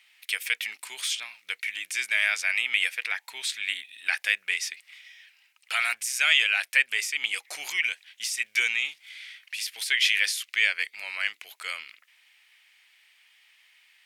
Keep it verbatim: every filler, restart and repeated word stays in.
qui a fait une course genre, depuis les dix dernières années, mais il a fait la course les, la tête baissée. Pendant dix ans, il a la tête baissée, mais il a couru, là. Il s'est donné. Puis c'est pour ça que j'irais souper avec moi-même pour comme...